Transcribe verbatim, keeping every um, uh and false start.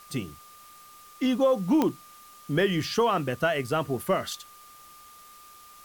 thing. E go good make you show am better example first.